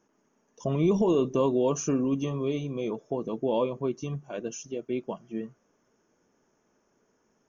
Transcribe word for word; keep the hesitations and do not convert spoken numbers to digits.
统一后的德国是如今唯一没有获得过奥运会金牌的世界杯冠军。